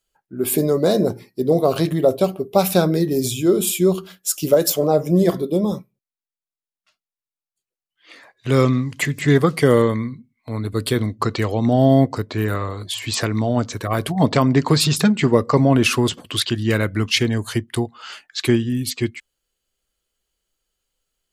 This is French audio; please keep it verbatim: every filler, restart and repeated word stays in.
le phénomène, et donc un régulateur peut pas fermer les yeux sur ce qui va être son avenir de demain. Le, tu, tu évoques, euh, on évoquait donc côté roman, côté euh, suisse-allemand, et cetera. Et tout. En termes d'écosystème, tu vois comment les choses pour tout ce qui est lié à la blockchain et aux crypto? Est-ce que, est-ce que tu